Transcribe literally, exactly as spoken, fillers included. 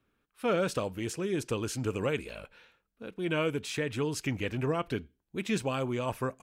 First, obviously, is to listen to the radio, but we know that schedules can get interrupted, which is why we offer